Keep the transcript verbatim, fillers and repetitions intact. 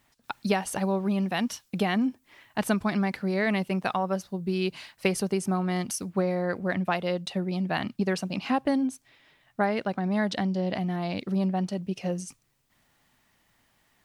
yes, I will reinvent again at some point in my career. And I think that all of us will be faced with these moments where we're invited to reinvent. Either something happens, right? Like my marriage ended and I reinvented because